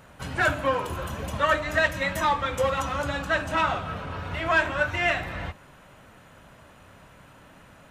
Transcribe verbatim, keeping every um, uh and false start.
政府都已经在检讨本国的核能政策，因为核电